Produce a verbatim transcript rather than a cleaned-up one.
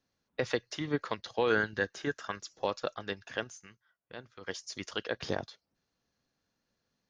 Effektive Kontrollen der Tiertransporte an den Grenzen werden für rechtswidrig erklärt.